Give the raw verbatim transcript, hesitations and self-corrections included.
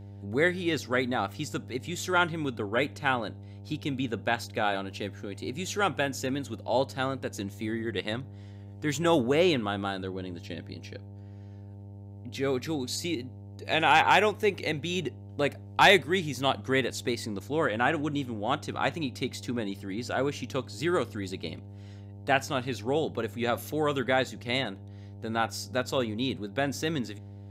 where he is right now, if he's the if you surround him with the right talent, he can be the best guy on a championship winning team. If you surround Ben Simmons with all talent that's inferior to him, there's no way in my mind they're winning the championship. Joe, Joe, see, and I, I don't think Embiid, like, I agree he's not great at spacing the floor, and I wouldn't even want him. I think he takes too many threes. I wish he took zero threes a game. That's not his role, but if you have four other guys who can, then that's that's all you need. With Ben Simmons, if